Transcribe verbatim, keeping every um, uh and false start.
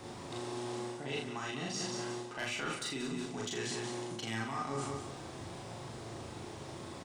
right, minus pressure of two, which is gamma of